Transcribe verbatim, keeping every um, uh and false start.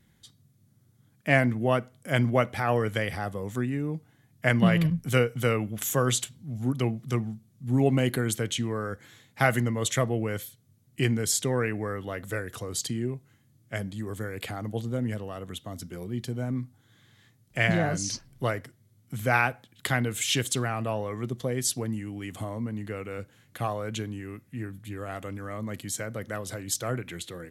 and what and what power they have over you. And like mm-hmm. the the first the the rule makers that you were having the most trouble with in this story were like very close to you, and you were very accountable to them. You had a lot of responsibility to them. And yes. like that kind of shifts around all over the place when you leave home and you go to college and you you're you're out on your own, like you said. Like that was how you started your story,